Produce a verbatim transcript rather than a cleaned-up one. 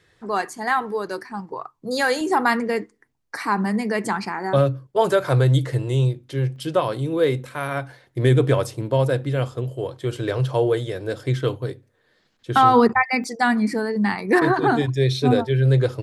过，前两部我都看过。你有印象吗？那个卡门那个讲啥的？呃，旺角卡门你肯定就是知道，因为它里面有个表情包在 B 站上很火，就是梁朝伟演的黑社会，就是哦，我大概知道你说的是哪一个。对对对对，是的，就是那个很